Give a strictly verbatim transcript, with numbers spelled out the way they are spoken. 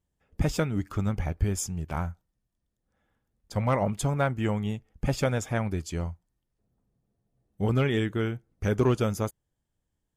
패션 위크는 발표했습니다. 정말 엄청난 비용이 패션에 사용되지요. 오늘 읽을 베드로전서